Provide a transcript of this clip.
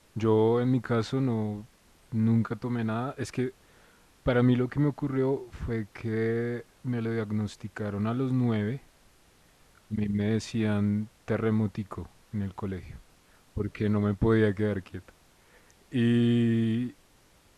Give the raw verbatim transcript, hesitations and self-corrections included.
Yo en mi caso no, nunca tomé nada. Es que para mí lo que me ocurrió fue que me lo diagnosticaron a los nueve. A mí me decían terremotico en el colegio, porque no me podía quedar quieto. Y,